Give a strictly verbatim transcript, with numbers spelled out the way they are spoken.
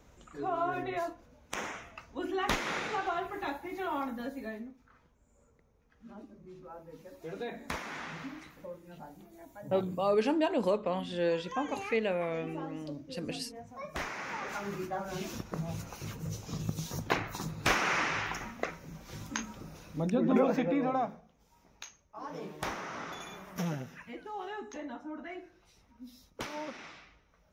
ਖਾੜਿਆ ਉਸਲਾ ਕਿੰਨਾ ਬਾਲ ਪਟਾਕੇ ਚਲਾਉਣ ਦਾ ਸੀਗਾ ਇਹਨੂੰ Euh, bah, j'aime bien l'Europe, hein. J'ai pas encore fait le... J'aime... Je... Manjot, दूर सिटी थोड़ा ये तो ओले उत्ते ना छोड़ दे